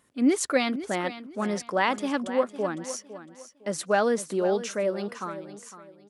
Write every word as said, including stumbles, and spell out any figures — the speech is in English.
In this grand plant, one is glad to have dwarf ones, as well as the old trailing kinds.